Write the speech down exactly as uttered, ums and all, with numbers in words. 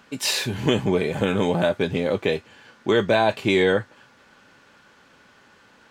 It's, wait, I don't know what happened here. Okay, we're back here.